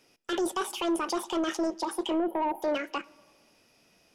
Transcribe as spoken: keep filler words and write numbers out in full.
Abby's best friends are Jessica, Natalie, Jessica moved the world soon after.